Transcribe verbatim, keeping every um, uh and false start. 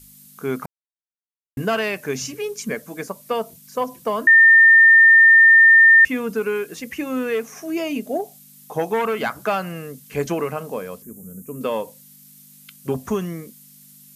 그 옛날에 그 십이 인치 맥북에 썼던, 썼던 씨피유들을 씨피유의 후예이고 그거를 약간 개조를 한 거예요. 어떻게 보면 좀 더 높은